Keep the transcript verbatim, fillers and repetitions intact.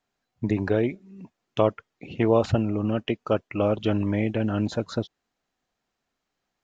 The guy thought he was a lunatic at large and made an unsuccessful